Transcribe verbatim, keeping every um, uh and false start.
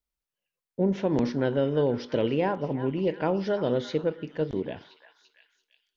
Un famós nedador australià va morir a causa de la seva picadura.